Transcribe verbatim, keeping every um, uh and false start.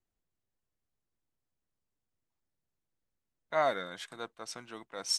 Cara, acho que a adaptação de jogo pra